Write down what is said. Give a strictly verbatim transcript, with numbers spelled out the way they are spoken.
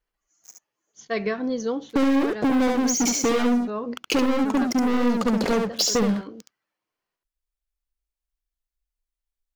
Sa garnison se trouve à la base de Sisselsborg, que l'on continue à encontrer sur l'Inde.